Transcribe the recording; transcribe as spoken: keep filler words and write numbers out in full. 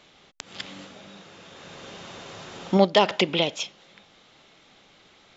мудак ты блядь